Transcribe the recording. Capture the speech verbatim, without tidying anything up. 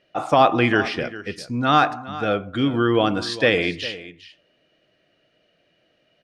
thought leadership. It's not the guru on the stage